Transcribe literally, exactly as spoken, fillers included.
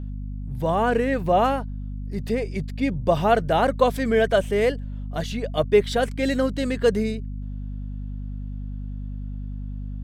वा रे वा! इथे इतकी बहारदार कॉफी मिळत असेल अशी अपेक्षाच केली नव्हती मी कधी.